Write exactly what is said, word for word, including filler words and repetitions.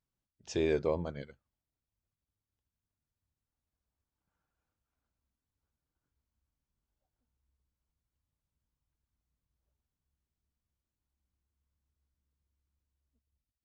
Sí, de todas maneras.